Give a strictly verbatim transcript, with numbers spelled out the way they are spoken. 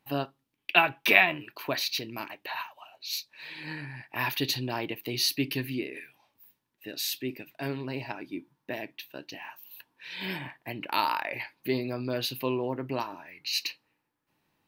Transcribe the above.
never again question my powers. After tonight, if they speak of you, they'll speak of only how you begged for death. And I, being a merciful Lord obliged,